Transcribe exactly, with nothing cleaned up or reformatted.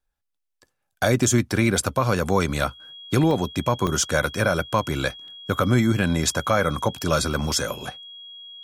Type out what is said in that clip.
Äiti syytti riidasta pahoja voimia ja luovutti papyryskääröt eräälle papille, joka myi yhden niistä Kairon koptilaiselle museolle.